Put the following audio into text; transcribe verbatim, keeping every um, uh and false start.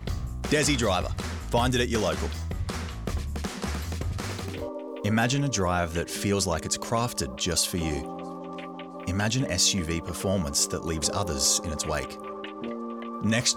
Desi Driver. Find it at your local. Imagine a drive that feels like it's crafted just for you. Imagine S U V performance that leaves others in its wake. Next